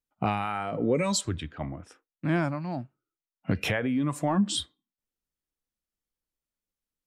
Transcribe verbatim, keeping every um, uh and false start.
Uh, what else would you come with? Yeah, I don't know. A caddy uniforms?